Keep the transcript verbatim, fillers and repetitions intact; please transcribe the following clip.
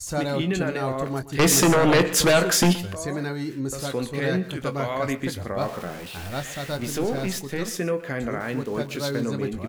mit ihnen eine Art S N O-Netzwerk sichtbar, das von Kent über Bari bis Prag reicht. Wieso ist S N O kein rein deutsches Phänomen